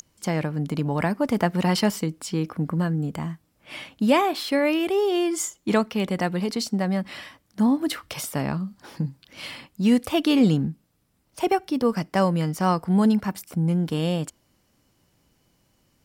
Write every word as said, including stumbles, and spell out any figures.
자, 여러분들이 뭐라고 대답을 하셨을지 궁금합니다. Yeah, sure it is. 이렇게 대답을 해주신다면 너무 좋겠어요. 유태길님, 새벽기도 갔다 오면서 굿모닝 팝스 듣는 게